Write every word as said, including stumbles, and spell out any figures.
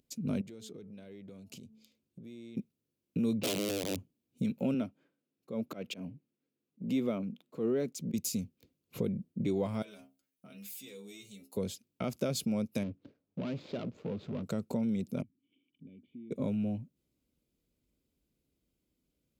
na just ordinary donkey wey no get level. Him owner come catch am, give am correct beating for the wahala and fear wey him cause. After small time, one sharp fox waka come meet am like say omo